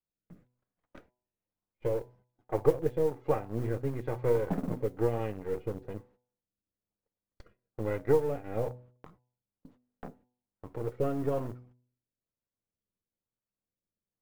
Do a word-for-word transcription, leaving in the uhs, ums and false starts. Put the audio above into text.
So I've got this old flange, I think it's off a, off a grinder or something. I'm going to drill that out. I'll put the flange on